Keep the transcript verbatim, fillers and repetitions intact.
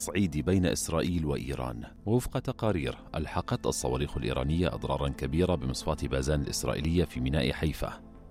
الصعيد بين إسرائيل وإيران. ووفق تقارير ألحقت الصواريخ الإيرانية أضرارا كبيرة بمصفاة بازان الإسرائيلية في ميناء حيفا.